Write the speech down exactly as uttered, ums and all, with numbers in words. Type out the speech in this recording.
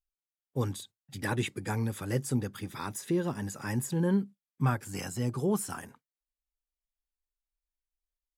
Und die dadurch begangene Verletzung der Privatsphäre eines Einzelnen mag sehr, sehr groß sein.